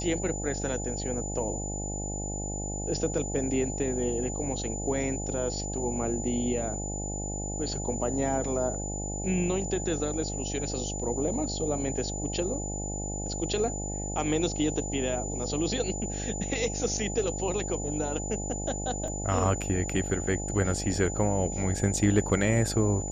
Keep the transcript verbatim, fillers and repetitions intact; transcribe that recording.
siempre prestan atención a todo. Estate al pendiente de, de cómo se encuentra, si tuvo un mal día, pues acompañarla. No intentes darle soluciones a sus problemas, solamente escúchalo, escúchala, a menos que ella te pida una solución. Eso sí te lo puedo recomendar. Ah, ok, ok, perfecto. Bueno, sí, ser como muy sensible con eso,